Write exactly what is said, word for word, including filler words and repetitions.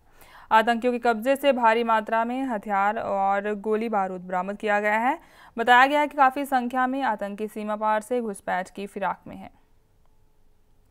आतंकियों के कब्जे से भारी मात्रा में हथियार और गोली बारूद बरामद किया गया है। बताया गया है कि काफ़ी संख्या में आतंकी सीमा पार से घुसपैठ की फिराक में है।